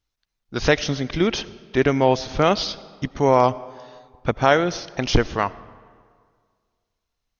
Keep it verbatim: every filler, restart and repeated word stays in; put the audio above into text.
The sections include Dedumose First, Ipoa Papyrus, and Shifra.